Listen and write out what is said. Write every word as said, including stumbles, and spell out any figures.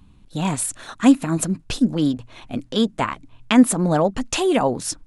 Yes, I found some pigweed and ate that, and some little potatoes.